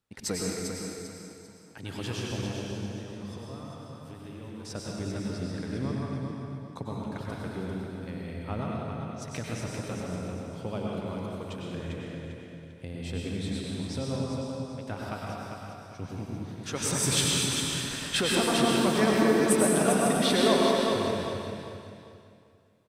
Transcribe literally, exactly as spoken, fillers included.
מקצועי. אני חושב שפה ליום אחורה וליום עשה את הבילד הזה קדימה. כל פעם לקח את הכדור הלאה. זה כיף לספות על אחורה עם הכוחות של ויניסיוס ומרסלו. הייתה אחת. שהוא עשה זה שהוא עשה משהו מפגר וסתן שלו.